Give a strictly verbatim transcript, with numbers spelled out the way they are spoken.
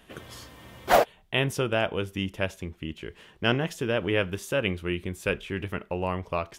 And so that was the testing feature. Now next to that we have the settings, where you can set your different alarm clocks